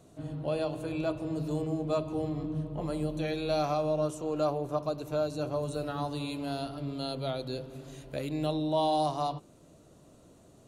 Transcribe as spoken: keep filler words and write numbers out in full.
ويغفر لكم ذنوبكم، ومن يطع الله ورسوله فقد فاز فوزا عظيما. أما بعد، فإن الله